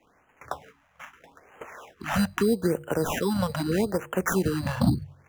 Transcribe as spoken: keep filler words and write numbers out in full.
В ютубе Расул Магомедов Катерина.